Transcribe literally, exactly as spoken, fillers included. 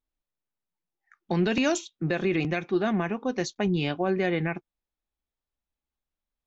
Ondorioz, berriro indartu da Maroko eta Espainia hegoaldearen arteko tratatua.